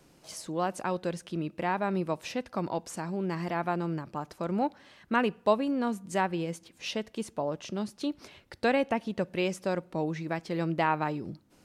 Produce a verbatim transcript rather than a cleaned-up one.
Súlad s autorskými právami vo všetkom obsahu nahrávanom na platformu mali povinnosť zaviesť všetky spoločnosti, ktoré takýto priestor používateľom dávajú.